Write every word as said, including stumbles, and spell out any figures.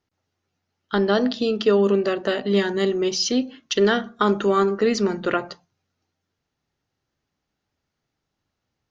Андан кийинки орундарда Лионель Месси жана Антуан Гризманн турат.